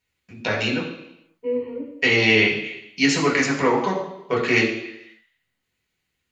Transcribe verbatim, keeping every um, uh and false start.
Danilo. Ujú. Eh, ¿y eso por qué se provocó? Porque